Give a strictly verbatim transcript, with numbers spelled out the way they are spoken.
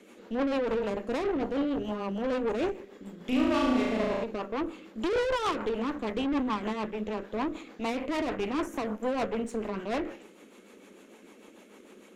மூளை உரையில இருக்கிற முதல் மூளை உரை டியூரா பார்ப்போம். டியூரா அப்படின்னா கடினமான அப்படின்ற அர்த்தம். மேட்டர் அப்படின்னா சவ்வு அப்படின்னு சொல்றாங்க.